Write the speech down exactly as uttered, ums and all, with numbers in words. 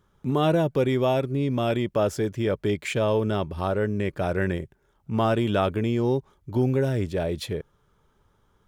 મારા પરિવારની મારી પાસેથી અપેક્ષાઓના ભારણને કારણે મારી લાગણીઓ ગૂંગળાઈ જાય છે.